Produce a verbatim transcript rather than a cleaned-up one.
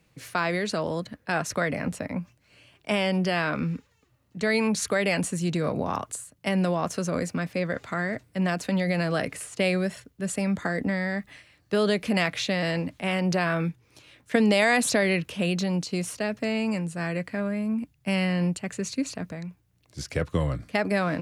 five years old, uh, square dancing. And um, during square dances, you do a waltz. And the waltz was always my favorite part. And that's when you're going to like stay with the same partner, build a connection. And um, from there, I started Cajun two-stepping and Zydecoing and Texas two-stepping. Just kept going. Kept going.